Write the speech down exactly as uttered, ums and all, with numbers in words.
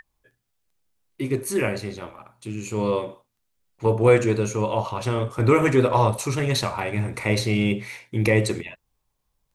一个自然现象吧，就是说我不会觉得说哦，好像很多人会觉得哦，出生一个小孩应该很开心，应该怎么样？